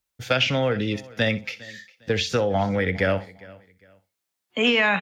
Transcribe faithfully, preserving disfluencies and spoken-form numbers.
professional, or do you think there's still a long way to go? Yeah,